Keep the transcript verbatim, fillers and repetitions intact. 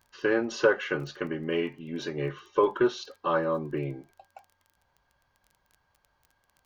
Thin sections can be made using a focused ion beam.